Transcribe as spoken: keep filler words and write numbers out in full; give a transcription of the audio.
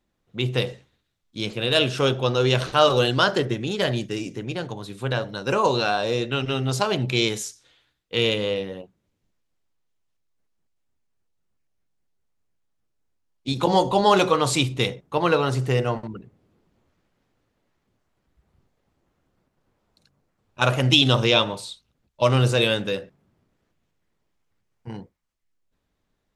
¿viste? Y en general yo cuando he viajado con el mate te miran y te, y te miran como si fuera una droga, eh, No, no, no saben qué es. Eh, ¿y cómo, cómo lo conociste? ¿Cómo lo conociste de nombre? Argentinos, digamos, o no necesariamente. Mm.